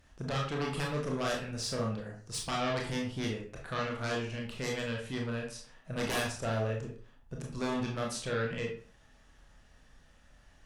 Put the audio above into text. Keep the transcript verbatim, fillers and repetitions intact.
The doctor rekindled the light in the cylinder. The spiral became heated. The current of hydrogen came in in a few minutes, and the gas dilated, but the balloon did not stir an it.